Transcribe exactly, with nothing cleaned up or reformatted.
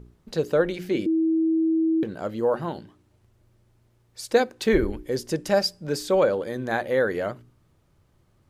to thirty feet of your home. Step two is to test the soil in that area